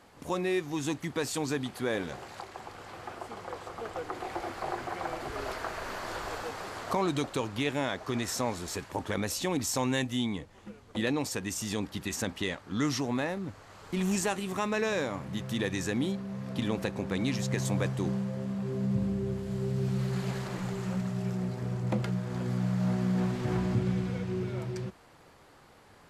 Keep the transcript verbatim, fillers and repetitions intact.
Prenez vos occupations habituelles. Quand le docteur Guérin a connaissance de cette proclamation, il s'en indigne. Il annonce sa décision de quitter Saint-Pierre le jour même. « Il vous arrivera malheur », dit-il à des amis qui l'ont accompagné jusqu'à son bateau.